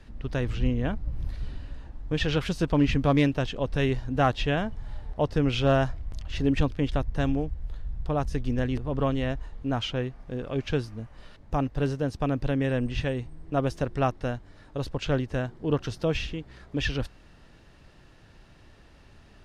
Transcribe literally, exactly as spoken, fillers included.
tutaj w Żninie. Myślę, że wszyscy powinniśmy pamiętać o tej dacie, o tym, że siedemdziesiąt pięć lat temu Polacy ginęli w obronie naszej ojczyzny. Pan prezydent z panem premierem dzisiaj na Westerplatte rozpoczęli te uroczystości. Myślę, że